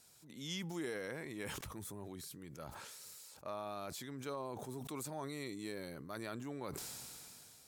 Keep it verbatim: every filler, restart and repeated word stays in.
이 부에 예, 방송하고 있습니다. 아, 지금 저 고속도로 상황이 예, 많이 안 좋은 것 같아요.